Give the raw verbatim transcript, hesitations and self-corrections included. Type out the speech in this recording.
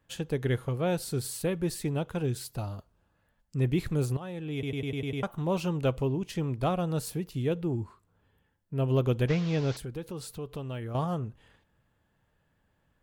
те грехове з себе си на Христа. Не бихме знаели как можем да получим дара на Светия Дух. Но благодарение на свидетелството на Йоан,